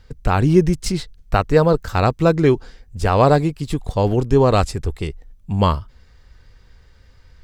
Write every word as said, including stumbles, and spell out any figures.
তাড়িয়ে দিচ্ছিস তাতে আমার খারাপ লাগলেও যাওয়ার আগে কিছু খবর দেওয়ার আছে তোকে। মা